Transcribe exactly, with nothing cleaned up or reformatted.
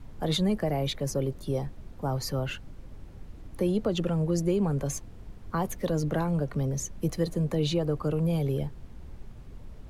Ar žinai, ką reiškia solitie? Klausiu aš. Tai ypač brangus deimantas, atskiras brangakmenis, įtvirtintas žiedo karūnėlyje.